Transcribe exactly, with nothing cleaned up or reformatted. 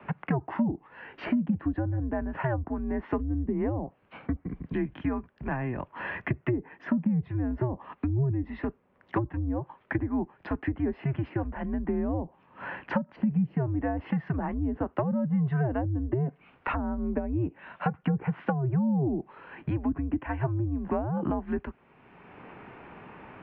합격 후 실기 도전한다는 사연 보냈었는데요. 네, 기억나요. 그때 소개해주면서 응원해주셨거든요. 그리고 저 드디어 실기시험 봤는데요. 첫 실기시험이라 실수 많이 해서 떨어진 줄 알았는데 당당히 합격했어요. 이 모든 게 다 현미님과 러브레터